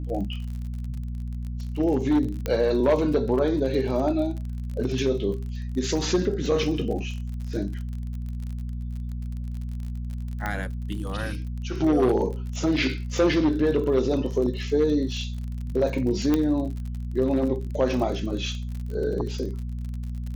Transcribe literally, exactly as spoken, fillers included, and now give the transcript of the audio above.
Ponto. Se tu ouvir é, Love in the Brain, da Rihanna, é desse diretor. E são sempre episódios muito bons. Sempre. Cara, pior. Tipo, San, San Junipero, por exemplo, foi ele que fez. Black Museum. Eu não lembro quais mais, mas é isso aí.